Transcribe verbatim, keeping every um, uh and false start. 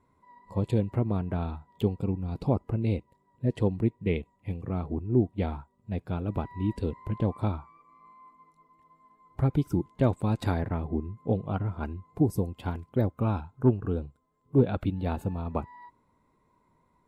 ขอเชิญพระมารดาจงกรุณาทอดพระเนตรและชมฤทธิเดชแห่งราหุลลูกยาในการละบัดนี้เถิดพระเจ้าข้าพระภิกษุเจ้าฟ้าชายราหุลองค์อรหันต์ผู้ทรงฌานแกล้วกล้ารุ่งเรืองด้วยอภิญญาสมาบัติ